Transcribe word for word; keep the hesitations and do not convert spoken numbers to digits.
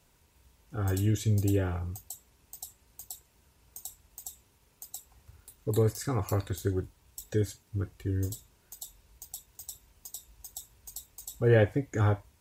uh, using the um, although it's kind of hard to see with this material. But yeah, I think uh,